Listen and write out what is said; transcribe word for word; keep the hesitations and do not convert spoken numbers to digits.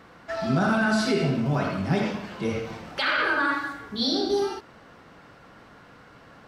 今がなし得た者はいないって。ガンマは人間